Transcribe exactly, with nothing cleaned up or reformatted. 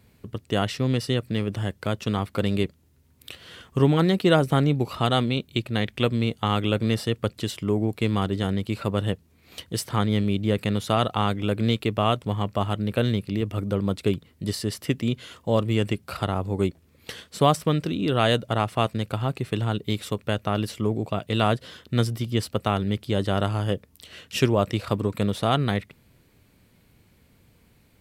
प्रत्याशियों में से अपने विधायक का चुनाव करेंगे। रोमानिया की राजधानी बुखारा में एक नाइट क्लब में आग लगने से पच्चीस लोगों के मारे जाने की खबर है। स्थानीय मीडिया के अनुसार आग लगने के बाद वहां बाहर निकलने के लिए भगदड़ मच गई, जिससे स्थिति और भी अधिक खराब हो गई। स्वास्थ्य मंत्री रायद अराफात ने कहा कि फिलहाल एक सौ पैंतालीस लोगों का इलाज नज़दीकी अस्पताल में किया जा रहा है। शुरुआती खबरों के अनुसार नाइट